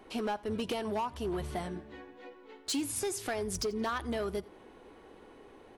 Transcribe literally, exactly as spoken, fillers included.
him up and began walking with them. Jesus' friends did not know that